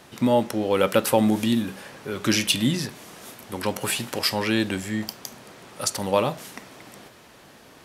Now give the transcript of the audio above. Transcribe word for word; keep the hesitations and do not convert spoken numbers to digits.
Pour la plateforme mobile euh, que j'utilise, donc j'en profite pour changer de vue à cet endroit-là.